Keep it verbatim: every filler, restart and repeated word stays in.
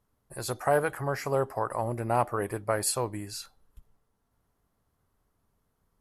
It is a private commercial airport owned and operated by Sobeys.